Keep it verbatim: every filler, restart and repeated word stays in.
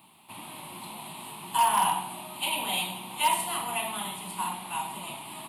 Uh, anyway, that's not what I wanted to talk about today.